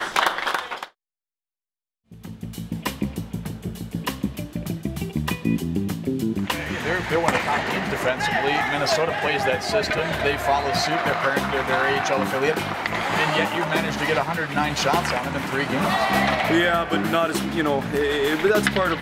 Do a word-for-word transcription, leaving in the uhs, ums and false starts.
They're, they're one of the top teams defensively. Minnesota plays that system. They follow suit. They're parent to their A H L affiliate. And yet you managed to get one hundred nine shots on them in three games. Yeah, but not as, you know, it, it, that's part of